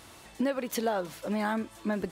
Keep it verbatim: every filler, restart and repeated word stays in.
nobody to love. I mean, I remember